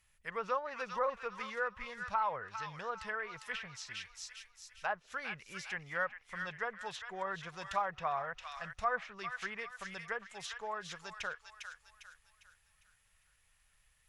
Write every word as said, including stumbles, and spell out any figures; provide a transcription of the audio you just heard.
It was only the growth of the European powers in military efficiency that freed Eastern Europe from the dreadful scourge of the Tartar and partially freed it from the dreadful scourge of the Turk.